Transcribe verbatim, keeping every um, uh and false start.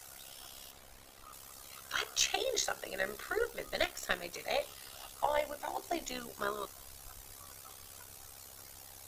if I changed something, an improvement, the next time I did it, I would probably do my little